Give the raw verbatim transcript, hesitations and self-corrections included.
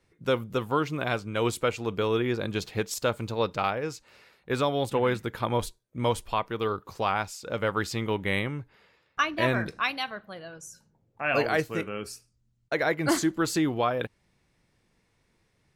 The the version that has no special abilities and just hits stuff until it dies is almost always the most most popular class of every single game. I never and, I never play those. I always like, I play th- those. Like I can super see why it